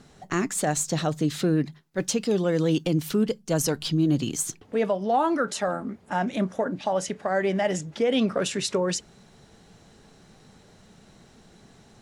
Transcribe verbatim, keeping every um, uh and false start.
access to healthy food, particularly in food desert communities. We have a longer term um, important policy priority, and that is getting grocery stores